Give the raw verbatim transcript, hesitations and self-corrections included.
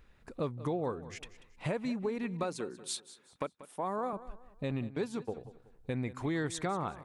of gorged, heavy-weighted buzzards, but far up and invisible in the queer sky.